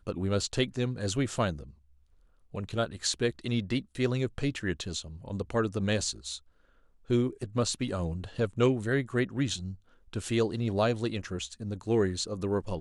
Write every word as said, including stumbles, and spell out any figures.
but we must take them as we find them. One cannot expect any deep feeling of patriotism on the part of the masses, who, it must be owned, have no very great reason to feel any lively interest in the glories of the Republic.